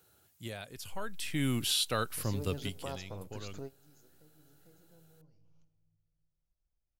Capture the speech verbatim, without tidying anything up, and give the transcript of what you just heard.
Yeah, it's hard to start from the beginning, quote unquote.